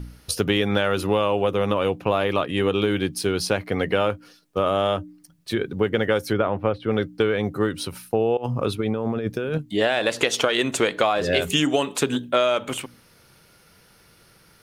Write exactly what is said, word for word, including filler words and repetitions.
to be in there as well, whether or not he'll play, like you alluded to a second ago. But uh, do, we're going to go through that one first. Do you want to do it in groups of four, as we normally do? Yeah, let's get straight into it, guys. Yeah. If you want to... Uh,